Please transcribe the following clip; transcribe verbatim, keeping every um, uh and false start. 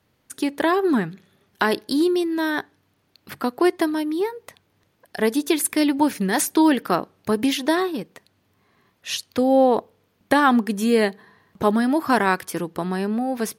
травмы, а именно в какой-то момент родительская любовь настолько побеждает, что там, где по моему характеру, по моему воспитанию,